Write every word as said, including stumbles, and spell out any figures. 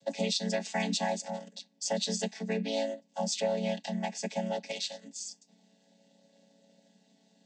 Locations are franchise-owned, such as the Caribbean, Australian, and Mexican locations.